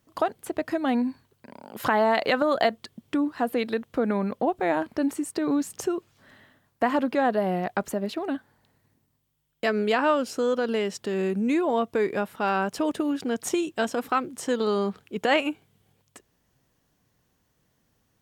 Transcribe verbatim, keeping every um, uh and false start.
grund til bekymring. Freja, jeg ved, at du har set lidt på nogle ordbøger den sidste uges tid. Hvad har du gjort af observationer? Jamen, jeg har jo siddet og læst øh, nye ordbøger fra to tusind og ti og så frem til i dag.